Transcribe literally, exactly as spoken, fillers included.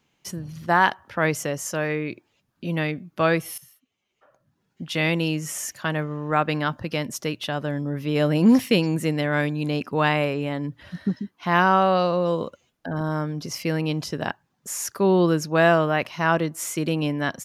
that process, so, you know, both journeys kind of rubbing up against each other and revealing things in their own unique way, and how um, just feeling into that school as well, like how did sitting in that